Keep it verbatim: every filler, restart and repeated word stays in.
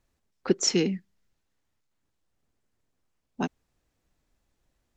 그치. 맞-